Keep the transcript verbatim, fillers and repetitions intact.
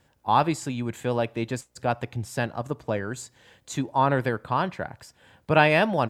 obviously you would feel like they just got the consent of the players to honor their contracts. But I am wondering